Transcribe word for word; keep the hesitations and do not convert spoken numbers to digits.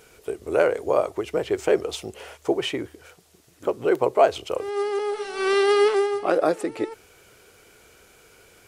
the Valerian work, which made him famous and for which he got the Nobel Prize and so on. I, I think it